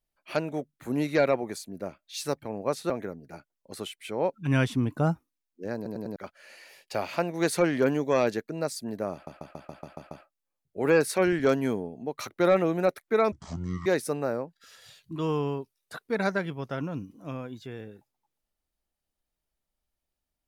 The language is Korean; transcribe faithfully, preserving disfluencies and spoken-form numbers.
한국 분위기 알아보겠습니다. 시사평론가 서장길입니다. 어서 오십시오. 안녕하십니까? 네, 안녕하십니까. 자, 한국의 설 연휴가 이제 끝났습니다. 올해 설 연휴 뭐 각별한 의미나 특별한 분위기가 있었나요? 뭐 특별하다기보다는 어 이제